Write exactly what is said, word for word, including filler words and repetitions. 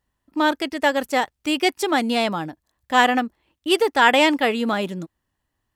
Market തകർച്ച തികച്ചും അന്യായമാണ്, കാരണം ഇത് തടയാൻ കഴിയുമായിരുന്നു.